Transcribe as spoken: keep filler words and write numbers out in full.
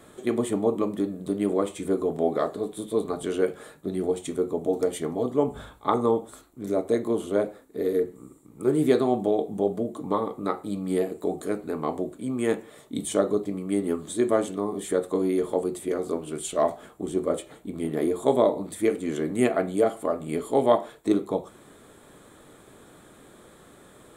bo się modlą do, do niewłaściwego Boga. To, to, to znaczy, że do niewłaściwego Boga się modlą? Ano dlatego, że yy, no nie wiadomo, bo, bo Bóg ma na imię, konkretne ma Bóg imię i trzeba go tym imieniem wzywać. No, świadkowie Jehowy twierdzą, że trzeba używać imienia Jehowa. On twierdzi, że nie, ani Jahwe, ani Jehowa, tylko